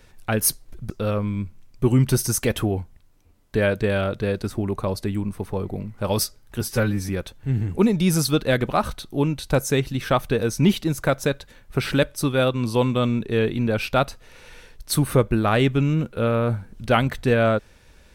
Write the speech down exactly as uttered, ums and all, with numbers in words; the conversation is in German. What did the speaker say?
als ähm, berühmtestes Ghetto der, der, der, des Holocaust, der Judenverfolgung herauskristallisiert. Mhm. Und in dieses wird er gebracht und tatsächlich schafft er es nicht ins K Z verschleppt zu werden, sondern äh, in der Stadt zu verbleiben, äh, dank der